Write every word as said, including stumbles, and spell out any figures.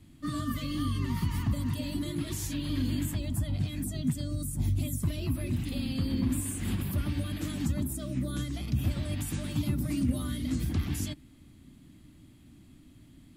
The gaming machine, he's here to introduce his favorite games. From one hundred to one, he'll explain every one.